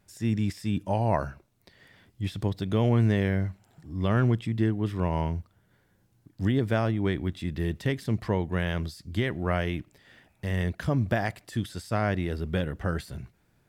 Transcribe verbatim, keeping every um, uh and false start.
C D C R. You're supposed to go in there, learn what you did was wrong, reevaluate what you did, take some programs, get right, and come back to society as a better person.